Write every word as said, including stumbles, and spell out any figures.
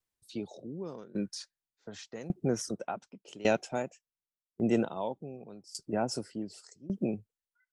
viel Ruhe und Verständnis und Abgeklärtheit in den Augen und ja, so viel Frieden